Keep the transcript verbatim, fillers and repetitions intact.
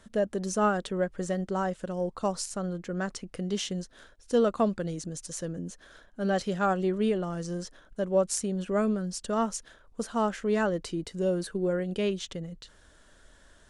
that the desire to represent life at all costs under dramatic conditions still accompanies Mister Symonds, and that he hardly realizes that what seems romance to us was harsh reality to those who were engaged in it.